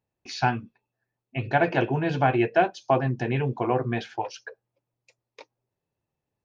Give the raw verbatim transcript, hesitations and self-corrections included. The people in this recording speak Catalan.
sang, encara que algunes varietats poden tenir un color més fosc.